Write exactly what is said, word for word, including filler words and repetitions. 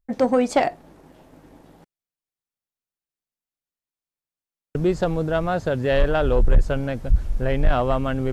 હોય છે। અરબી સમુદ્રમાં સર્જાયેલા લો પ્રેશરને લઈને હવામાન